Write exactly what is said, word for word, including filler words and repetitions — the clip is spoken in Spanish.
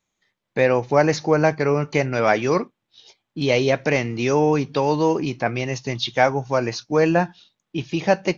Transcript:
pero fue a la escuela creo que en Nueva York y ahí aprendió y todo, y también este, en Chicago fue a la escuela, y fíjate